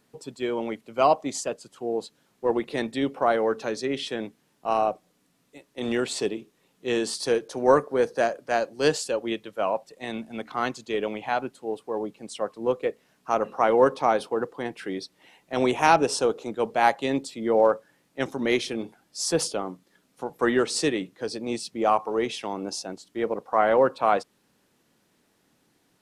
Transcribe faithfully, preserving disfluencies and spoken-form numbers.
to do, and we've developed these sets of tools where we can do prioritization uh, in your city, is to, to work with that, that list that we had developed and, and the kinds of data, and we have the tools where we can start to look at how to prioritize where to plant trees. And we have this so it can go back into your information system for, for your city, because it needs to be operational in this sense, to be able to prioritize